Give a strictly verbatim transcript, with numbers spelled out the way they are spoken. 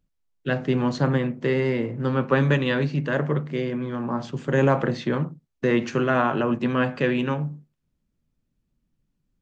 Lastimosamente no me pueden venir a visitar porque mi mamá sufre de la presión. De hecho, la, la última vez que vino